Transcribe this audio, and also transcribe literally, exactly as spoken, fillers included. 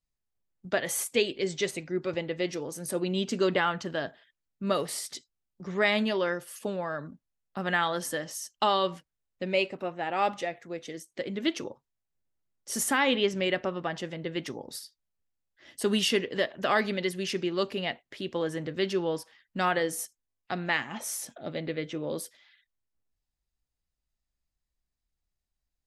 but a state is just a group of individuals. And so we need to go down to the most granular form of analysis of the makeup of that object, which is the individual. Society is made up of a bunch of individuals. So we should, the, the argument is we should be looking at people as individuals, not as a mass of individuals.